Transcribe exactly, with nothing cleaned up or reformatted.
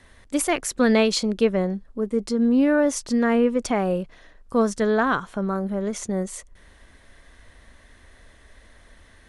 This explanation, given with the demurest naivete, caused a laugh among her listeners.